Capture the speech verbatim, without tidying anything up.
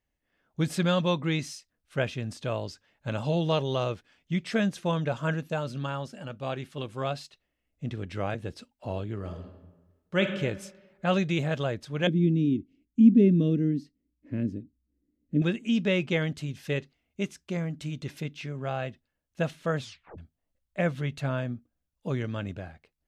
With some elbow grease, fresh installs, and a whole lot of love, you transformed one hundred thousand miles and a body full of rust into a drive that's all your own. Brake kits, L E D headlights, whatever you need, eBay Motors has it. And with eBay Guaranteed Fit, it's guaranteed to fit your ride the first time, every time, or your money back.